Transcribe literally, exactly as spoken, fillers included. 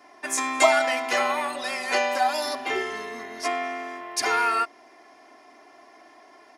That's why they call it the blues. Time.